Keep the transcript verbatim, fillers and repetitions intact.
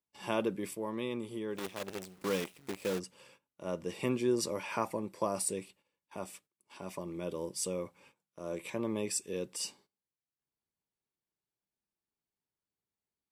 had it before me, and he already had his break because uh, the hinges are half on plastic, half half on metal. So uh, it kind of makes it